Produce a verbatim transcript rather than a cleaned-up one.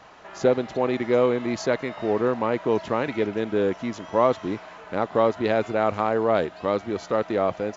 seven twenty to go in the second quarter. Michael trying to get it into Keeson Crosby. Now Crosby has it out high right. Crosby will start the offense.